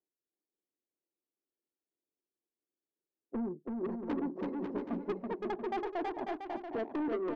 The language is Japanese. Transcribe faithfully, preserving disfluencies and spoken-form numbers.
やってみる。